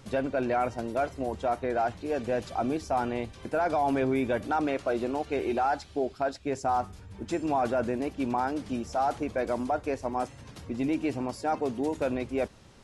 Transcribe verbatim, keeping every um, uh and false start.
जन कल्याण संघर्ष मोर्चा के राष्ट्रीय अध्यक्ष अमित शाह ने पितरा गांव में हुई घटना में परिजनों के इलाज को खर्च के साथ उचित मुआवजा देने की मांग की। साथ ही पैगंबर के समस्त बिजली की समस्या को दूर करने की